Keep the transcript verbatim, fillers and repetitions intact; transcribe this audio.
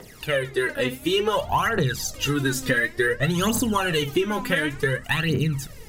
character, a female artist drew this character, and he also wanted a female character added into